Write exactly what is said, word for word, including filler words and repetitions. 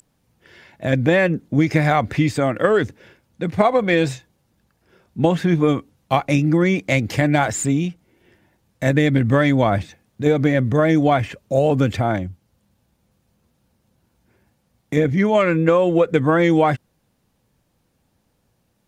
And then we can have peace on earth. The problem is most people are angry and cannot see, and they have been brainwashed. They are being brainwashed all the time. If you want to know what the brainwash